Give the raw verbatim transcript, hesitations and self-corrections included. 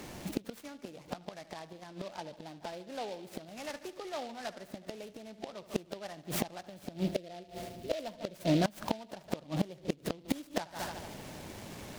institución que ya están por acá llegando a la planta de Globovisión. En el artículo uno, la presente ley tiene por objeto garantizar la atención integral de las personas con trastornos del espectro autista.